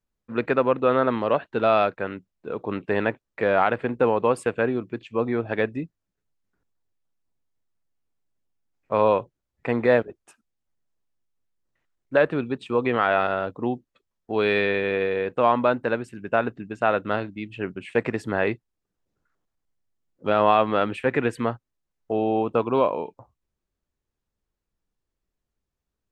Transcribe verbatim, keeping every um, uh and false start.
قبل كده برضو انا لما رحت، لا كنت كنت هناك. عارف انت موضوع السفاري والبيتش باجي والحاجات دي؟ اه، كان جامد. طلعت بالبيتش باجي مع جروب. وطبعا بقى انت لابس البتاع اللي بتلبسها على دماغك دي، مش مش فاكر اسمها ايه. ما- ما- مش فاكر اسمها. وتجربة.